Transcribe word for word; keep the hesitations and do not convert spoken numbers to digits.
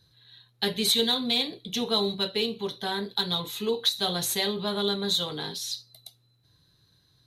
Addicionalment, juga un paper important en el flux de la selva de l'Amazones.